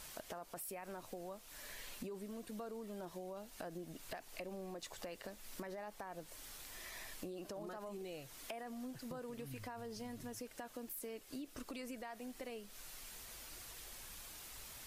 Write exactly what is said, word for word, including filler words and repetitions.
estava a passear na rua e ouvi muito barulho na rua. Era uma discoteca, mas era à tarde. E então eu tava, era muito barulho, eu ficava, gente, mas o que é que está a acontecer? E por curiosidade entrei.